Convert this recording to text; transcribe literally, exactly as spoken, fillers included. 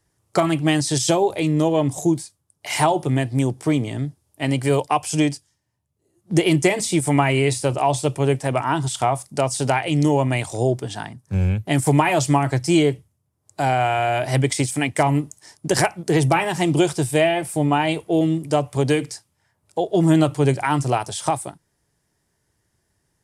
kan ik mensen zo enorm goed helpen met Meal Premium. En ik wil absoluut... De intentie voor mij is dat als ze dat product hebben aangeschaft, dat ze daar enorm mee geholpen zijn. Mm-hmm. En voor mij als marketeer uh, heb ik zoiets van... Ik kan, er, ga, er is bijna geen brug te ver voor mij om dat product, om hun dat product aan te laten schaffen.